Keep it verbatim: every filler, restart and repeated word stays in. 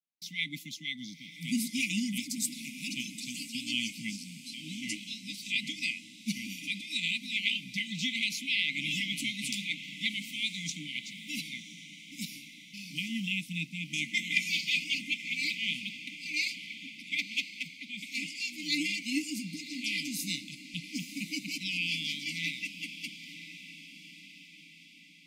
Swag before swag was a thing. Yeah, yeah you invented swag. I do that. I do that. I'd be like, hey, Derek Jeter has swag. And if you ever talk to him, like, yeah, my father used to watch it. Why are you laughing at that back there? He was a Brooklyn Dodgers fan.